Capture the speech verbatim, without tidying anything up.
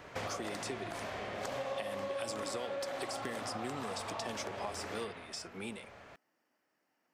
creativity, and as a result, experience numerous potential possibilities of meaning.